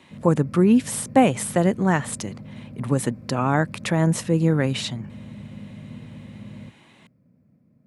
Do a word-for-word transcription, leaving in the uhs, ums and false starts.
For the brief space that it lasted, it was a dark transfiguration.